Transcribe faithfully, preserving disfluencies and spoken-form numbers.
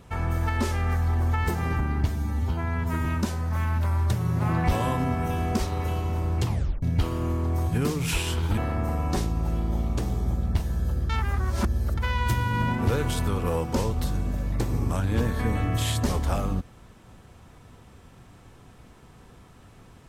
Już lecz do roboty ma niechęć totalna.